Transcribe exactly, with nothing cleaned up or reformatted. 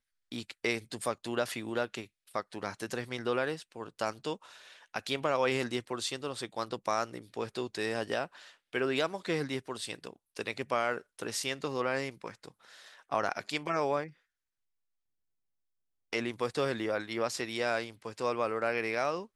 y en tu factura figura que facturaste tres mil dólares, por tanto, aquí en Paraguay es el diez por ciento. No sé cuánto pagan de impuestos ustedes allá, pero digamos que es el diez por ciento. Tenés que pagar trescientos dólares de impuestos. Ahora, aquí en Paraguay, el impuesto es el IVA. El IVA sería impuesto al valor agregado,